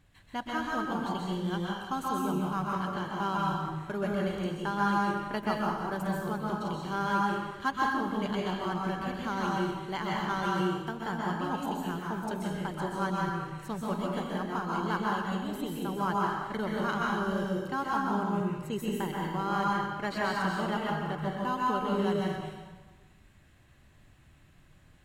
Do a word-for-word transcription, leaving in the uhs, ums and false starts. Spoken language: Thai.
และภาคตะวันออกเฉียงเหนือเข้าสู่หย่อมความกดอากาศต่ำบริเวณทะเลจีนใต้ประกอบกับมรสุมตะวันตกเฉียงใต้พัดปกคลุมทะเลอันดามันประเทศไทยและอ่าวไทยตั้งแต่วันที่หกสิงหาคมจนถึงปัจจุบันส่งผลให้เกิดน้ำป่าไหลหลากในพื้นที่สี่จังหวัดรวมห้าอำเภอเก้าตำบลสี่สิบแปดหมู่บ้านประชาชนได้รับผลกระทบเก้าครัวเรือน